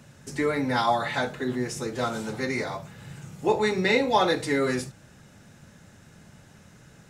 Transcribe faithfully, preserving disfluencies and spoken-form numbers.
doing now or had previously done in the video. What we may want to do is